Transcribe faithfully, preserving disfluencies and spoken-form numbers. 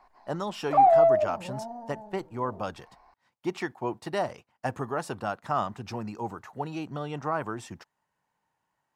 and they'll show you coverage options that fit your budget. Get your quote today at Progressive dot com to join the over twenty-eight million drivers who...